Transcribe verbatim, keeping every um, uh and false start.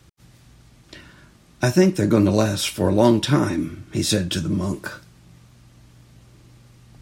"I think they're going to last for a long time," he said to the monk.